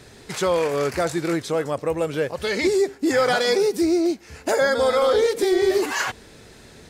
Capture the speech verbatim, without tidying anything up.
Čo každý druhý človek má problém, že... A to je hit! Hemoroidy! Hemoroidy!